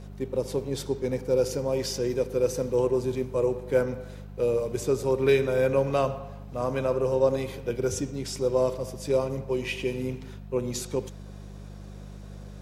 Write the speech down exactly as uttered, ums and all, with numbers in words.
ty pracovní skupiny, které se mají sejít a které jsem dohodl s Jiřím Paroubkem, aby se shodly nejenom na námi navrhovaných degresivních slevách na sociálním pojištění pro nízko